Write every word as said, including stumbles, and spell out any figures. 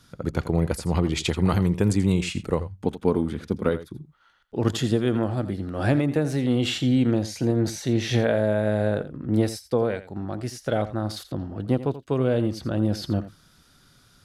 aby ta komunikace mohla být ještě jako mnohem intenzivnější pro podporu těchto projektů? Určitě by mohla být mnohem intenzivnější. Myslím si, že město jako magistrát nás v tom hodně podporuje, nicméně jsme